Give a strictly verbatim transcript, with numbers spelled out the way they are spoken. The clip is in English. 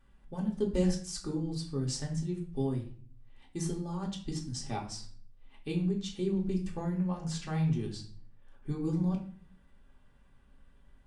One of the best schools for a sensitive boy is a large business house, in which he will be thrown among strangers who will not